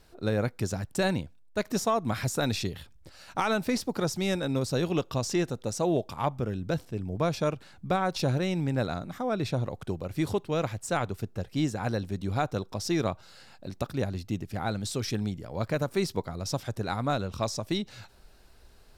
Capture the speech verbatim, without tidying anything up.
لا يركز على الثاني. اقتصاد مع حسان الشيخ. أعلن فيسبوك رسميا أنه سيغلق خاصية التسوق عبر البث المباشر بعد شهرين من الآن، حوالي شهر أكتوبر، في خطوة رح تساعده في التركيز على الفيديوهات القصيرة، التقليعة الجديدة في عالم السوشيال ميديا. وكتب فيسبوك على صفحة الأعمال الخاصة فيه: